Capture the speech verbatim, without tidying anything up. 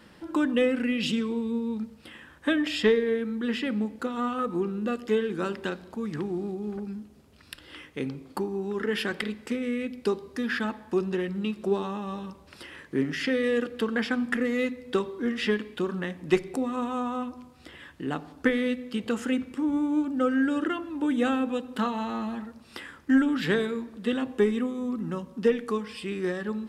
Con erigiu, ensemble se mucavun d'aquel galtacuiu. En curre sa criqueto que sa pondren ni qua. Un cer torna sancreto, un cer torna de qua. L'appetito fripuno lo ramboiava tar. L'useu de la peiruno del cosigueron